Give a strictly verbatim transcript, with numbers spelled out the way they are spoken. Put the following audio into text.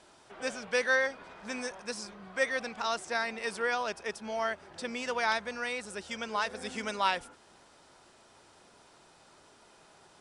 This is bigger than the, this is bigger than Palestine, Israel. It's it's more, to me, the way I've been raised as a human life is a human life.